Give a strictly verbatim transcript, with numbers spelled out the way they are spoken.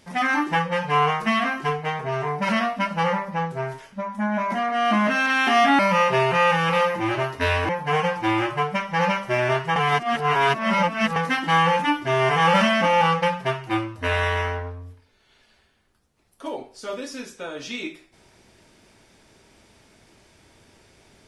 Cool. So this is the jig.